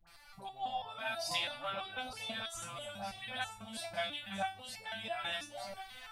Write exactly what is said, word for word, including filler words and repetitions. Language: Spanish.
Como la sierra, la música, la musicalidad, la musicalidad.